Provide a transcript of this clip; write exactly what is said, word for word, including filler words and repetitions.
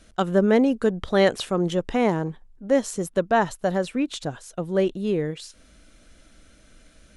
Of the many good plants from Japan, this is the best that has reached us of late years.